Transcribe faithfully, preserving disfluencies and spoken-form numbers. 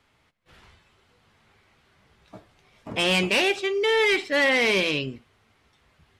And that's another thing.